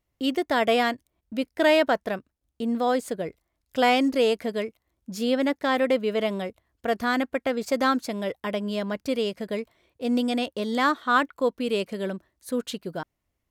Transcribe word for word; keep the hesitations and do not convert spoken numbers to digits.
ഇത് തടയാൻ വിക്രയപത്രം (ഇൻവോയ്സുകൾ), ക്ലയന്റ് രേഖകൾ, ജീവനക്കാരുടെ വിവരങ്ങൾ, പ്രധാനപ്പെട്ട വിശദാംശങ്ങൾ അടങ്ങിയ മറ്റ് രേഖകൾ എന്നിങ്ങനെ എല്ലാ ഹാർഡ് കോപ്പി രേഖകളും സൂക്ഷിക്കുക.